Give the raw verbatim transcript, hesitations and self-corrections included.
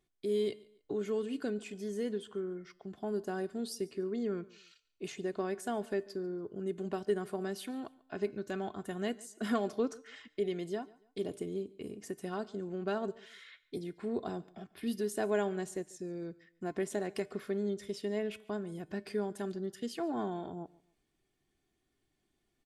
Et aujourd'hui, comme tu disais, de ce que je comprends de ta réponse, c'est que oui, heu et je suis d'accord avec ça en fait, heu, on est bombardé d'informations avec notamment internet, entre autres et les médias et la télé et cetera qui nous bombardent et du coup, en en plus de ça, voilà, on a cette, heu, on appelle ça la cacophonie nutritionnelle, je crois, mais il y a pas que en termes de nutrition, hein, en en